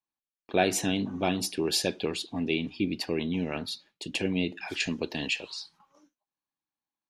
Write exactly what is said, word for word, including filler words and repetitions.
Glycine binds to receptors on the inhibitory neurons to terminate action potentials.